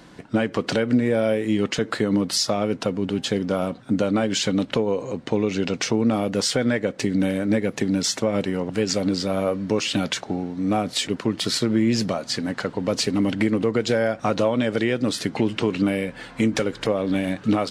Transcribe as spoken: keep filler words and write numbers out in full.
najpotrebnija i očekujemo od savjeta budućeg da, da najviše na to položi računa, a da sve negativne, negativne stvari vezane za bošnjačku naciju u Republici Srbiji izbaci, nekako baci na marginu događaja, a da one vrijednosti kulturne, intelektualne nas